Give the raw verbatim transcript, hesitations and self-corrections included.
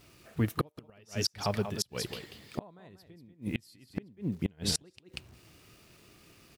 we've got the races covered this week. Oh man, it's been it's, it's been you know slick.